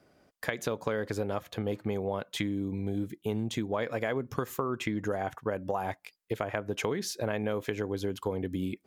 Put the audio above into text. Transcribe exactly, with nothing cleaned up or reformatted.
Kitesail Cleric is enough to make me want to move into white. Like I would prefer to draft red black if I have the choice, and I know Fissure Wizard's going to be